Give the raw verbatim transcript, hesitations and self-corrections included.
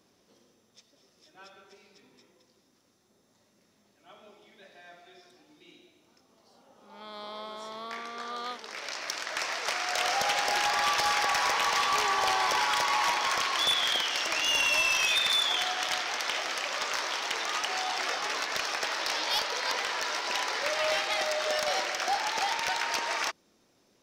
And I believe in you. And I want you to have this from me.